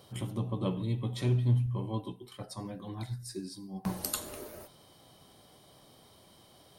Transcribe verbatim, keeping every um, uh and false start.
Prawdopodobnie, bo cierpię z powodu utraconego narcyzmu.